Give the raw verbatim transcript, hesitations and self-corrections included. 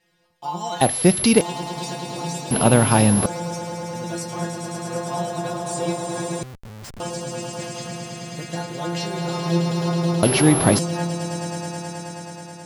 At fifty to and other high-end brands. Luxury price.